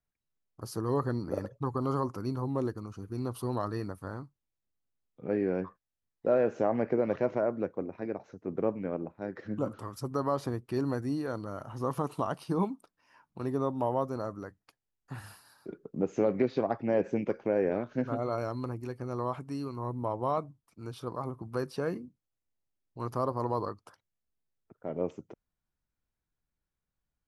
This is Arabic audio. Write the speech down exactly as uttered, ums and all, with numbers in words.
بس اللي هو كان يعني لا. احنا ما كناش غلطانين، هما اللي كانوا شايفين نفسهم علينا، فاهم؟ ايوه ايوه. لا بس يا عم كده انا خايف اقابلك ولا حاجه لحسن تضربني ولا حاجه. لا طب تصدق بقى، عشان الكلمة دي انا هظبط معاك يوم ونيجي نقعد مع بعض نقابلك. بس ما تجيبش معاك ناس، انت كفايه لا ها. لا يا عم، انا هجيلك انا لوحدي ونقعد مع بعض نشرب احلى كوباية شاي ونتعرف على بعض اكتر. خلاص.